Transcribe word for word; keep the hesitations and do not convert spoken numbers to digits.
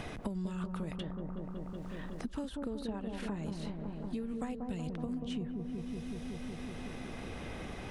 Oh, Margaret, the post goes out at five. You'll write by it, won't you?